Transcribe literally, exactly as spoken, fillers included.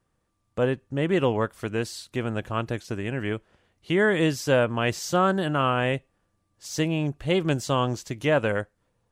but it maybe it'll work for this, given the context of the interview. Here is uh, my son and I singing Pavement songs together